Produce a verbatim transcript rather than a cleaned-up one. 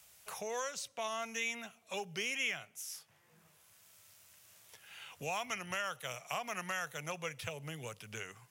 corresponding obedience. Well, I'm in America. I'm in America. Nobody tells me what to do.